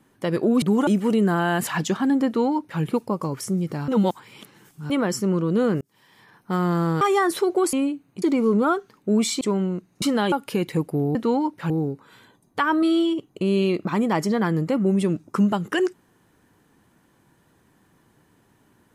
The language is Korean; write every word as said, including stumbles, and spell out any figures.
그다음에 옷 노란 이불이나 자주 하는데도 별 효과가 없습니다. 뭐 이 말씀으로는 어, 하얀 속옷이 입으면 옷이 좀 옷이나 이렇게 되고 또 별 땀이 이, 많이 나지는 않는데 몸이 좀 금방 끈.